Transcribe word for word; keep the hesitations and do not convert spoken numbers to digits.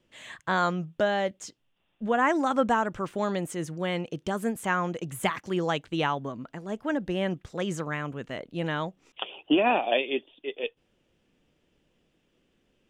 Um, but what I love about a performance is when it doesn't sound exactly like the album. I like when a band plays around with it, you know? Yeah, it's... It,